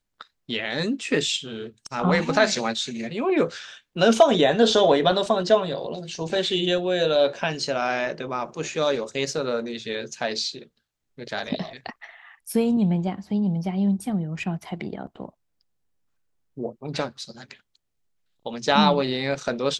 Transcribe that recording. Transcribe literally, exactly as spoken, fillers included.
盐确实啊，我也不太喜欢吃盐，因为有能放盐的时候，我一般都放酱油了，除非是一些为了看起来，对吧？不需要有黑色的那些菜系，就加点盐。所以你们家，所以你们家用酱油烧菜比较多。我用酱油烧菜比较多我们家我嗯，已经很多时